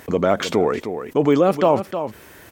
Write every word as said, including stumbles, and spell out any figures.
the backstory. But we left off